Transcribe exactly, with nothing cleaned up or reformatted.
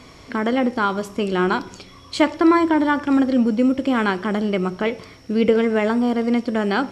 കടലെടുത്ത അവസ്ഥയിലാണ്. ശക്തമായ കടലാക്രമണത്തിൽ ബുദ്ധിമുട്ടുകയാണ് കടലിന്റെ മക്കൾ. വീടുകൾ വെള്ളം കയറിയതിനെ തുടർന്ന്